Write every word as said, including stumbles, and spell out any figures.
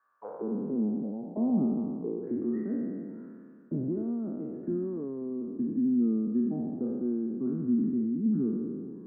Bien, est-ce que c'est une défense tout à fait solide et crédible ?